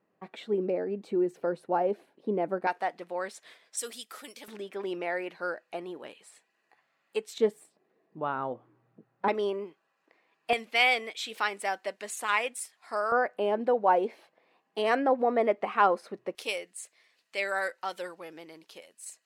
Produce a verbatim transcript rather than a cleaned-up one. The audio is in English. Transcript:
actually married to his first wife. He never got that divorce, so he couldn't have legally married her anyways. It's just... Wow. I mean, and then she finds out that besides her and the wife and the woman at the house with the kids, there are other women and kids.